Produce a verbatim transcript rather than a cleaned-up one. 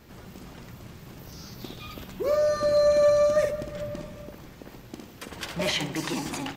Mission begins in